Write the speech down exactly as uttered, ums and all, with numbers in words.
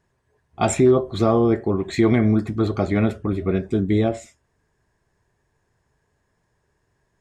Ha sido acusado de corrupción en múltiples ocasiones por diferentes vías.